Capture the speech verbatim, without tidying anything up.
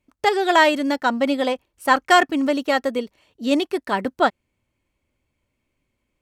കുത്തകകളായിരുന്ന കമ്പനികളെ സർക്കാർ പിൻവലിക്കാത്തതിൽ എനിക്ക് കടുപ്പായി.